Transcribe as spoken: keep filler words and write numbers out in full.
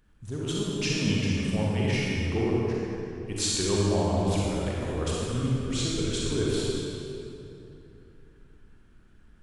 There was little change in the formation of the gorge. It still wound its erratic course between precipitous cliffs.